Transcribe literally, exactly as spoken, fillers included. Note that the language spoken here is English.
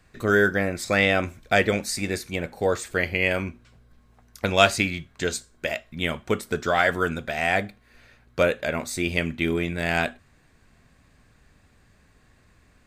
career Grand Slam. I don't see this being a course for him unless he just, you know, puts the driver in the bag. But I don't see him doing that.